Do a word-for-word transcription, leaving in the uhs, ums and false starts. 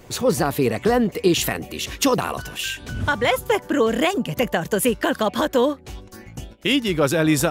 Hozzáférek lent és fent is. Csodálatos! A Blastpack Pro rengeteg tartozékkal kapható. Így igaz, Eliza.